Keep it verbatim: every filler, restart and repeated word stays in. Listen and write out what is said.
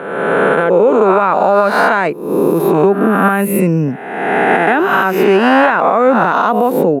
Odo wa ɔwɔhyai osudogu mansin mu. Em asoeyi a ɔreba abɔfo